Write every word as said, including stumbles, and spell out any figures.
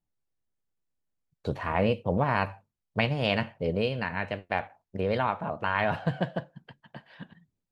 สุดท้ายนี้ผมว่าไม่แน่นะเดี๋ยวนี้หนังอาจจะแบบเดี๋ยวไม่รอดเปล่าตายว่ะ